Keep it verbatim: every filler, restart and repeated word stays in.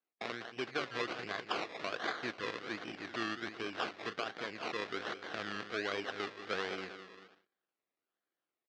Um, with your posting on that, but people are easy to do because the back-end servers um, always look very